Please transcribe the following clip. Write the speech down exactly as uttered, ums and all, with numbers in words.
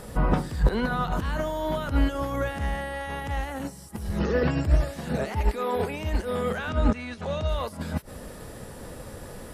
No, I don't want no rest, echoing around these walls.